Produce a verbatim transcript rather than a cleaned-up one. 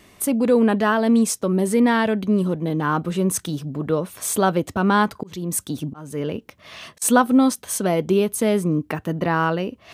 budou nadále místo Mezinárodního dne náboženských budov slavit památku římských bazilik, slavnost své diecézní katedrály